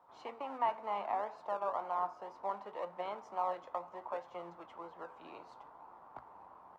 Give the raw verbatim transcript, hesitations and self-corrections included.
Shipping magnate Aristotle Onassis wanted advance knowledge of the questions which was refused.